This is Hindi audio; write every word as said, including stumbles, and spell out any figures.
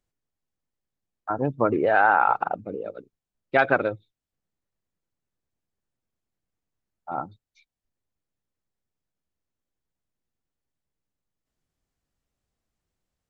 अरे बढ़िया, बढ़िया बढ़िया। क्या कर रहे हो? हाँ।